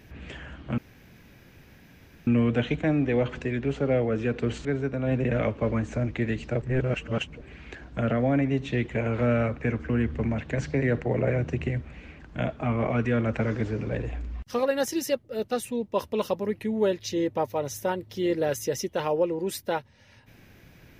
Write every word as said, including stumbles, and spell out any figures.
نو دقیقاً د وخت تیریدو سره وضعیت اوس ګرځېدلی دی او په افغانستان کې د کتاب راشت روانې دي چې که هغه پیرپلوري په مرکز کې یا په ولایاتو کې هغه عادي حالت را ګرځېدلی دی. ښاغلی ناصري صاحب، تاسو په خپل خبرو کې وویل چې په افغانستان کې له سیاسي تحول وروسته